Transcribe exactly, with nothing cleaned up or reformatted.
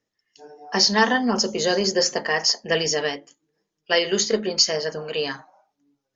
Es narren els episodis destacats d'Elisabet, la il·lustre princesa d'Hongria.